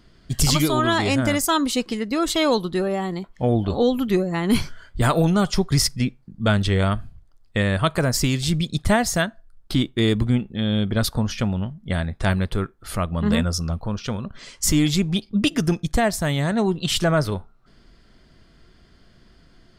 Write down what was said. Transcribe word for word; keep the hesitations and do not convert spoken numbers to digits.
İtici ama sonra diye, enteresan ha. bir şekilde diyor şey oldu diyor yani. Oldu. Oldu diyor yani. Ya onlar çok riskli bence ya. Ee, hakikaten seyirciyi bir itersen ki e, bugün e, biraz konuşacağım onu. Yani Terminator fragmanında Hı-hı. en azından konuşacağım onu. Seyirciyi bir, bir gıdım itersen yani o işlemez o.